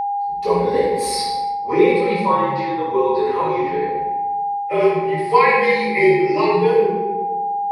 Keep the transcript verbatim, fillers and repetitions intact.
Doctor Litz, where do we find you in the world and how are you doing? Um, you find me in London,